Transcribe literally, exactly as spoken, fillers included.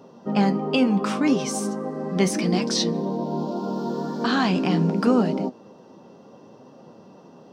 and increase this connection. I am good.